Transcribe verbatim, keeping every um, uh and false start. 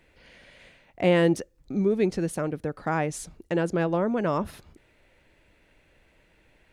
and moving to the sound of their cries. And as my alarm went off,